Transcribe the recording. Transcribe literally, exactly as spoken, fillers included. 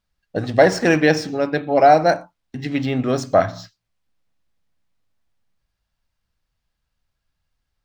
A gente vai escrever a segunda temporada e dividir em duas partes.